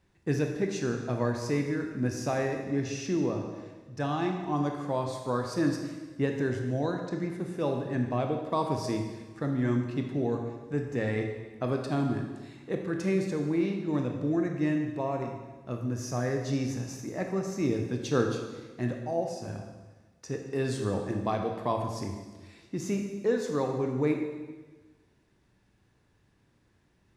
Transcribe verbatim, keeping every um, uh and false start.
is a picture of our Savior, Messiah, Yeshua, dying on the cross for our sins. Yet there's more to be fulfilled in Bible prophecy from Yom Kippur, the Day of Atonement. It pertains to we who are in the born-again body of Messiah Jesus, the ecclesia, the church, and also to Israel in Bible prophecy. You see, Israel would wait